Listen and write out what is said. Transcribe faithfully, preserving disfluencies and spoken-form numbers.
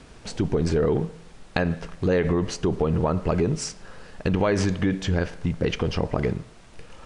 two point zero and Layer Groups two point one plugins, and why is it good to have the Page Control plugin.